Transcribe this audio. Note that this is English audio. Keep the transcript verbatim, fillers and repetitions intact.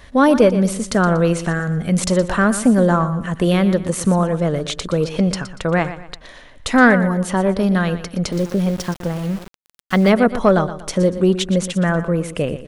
Why did Missus Dollery's van, instead of passing along at the end of the smaller village to Great Hintock direct, turn one Saturday night into Little Hintock Lane and never pull up till it reached Mister Melbury's gate?